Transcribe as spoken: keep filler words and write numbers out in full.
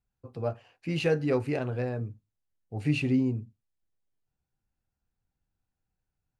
بقى في شادية وفي أنغام وفي شيرين.